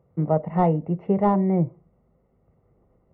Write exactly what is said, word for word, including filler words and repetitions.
fod rhaid i ti rannu.